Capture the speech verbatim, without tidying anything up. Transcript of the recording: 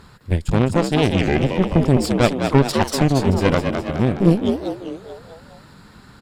네, 저는 사실 이 메디컬 콘텐츠가 이거 자체가 문제라고 보면 네?